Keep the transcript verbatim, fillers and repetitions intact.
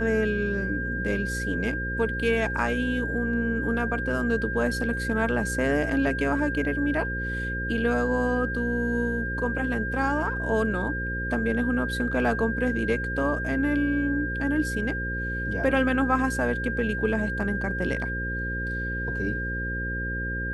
del, del cine, porque hay un, una parte donde tú puedes seleccionar la sede en la que vas a querer mirar y luego tú compras la entrada o no. También es una opción que la compres directo en el, en el cine, ya. Pero al menos vas a saber qué películas están en cartelera. Ok.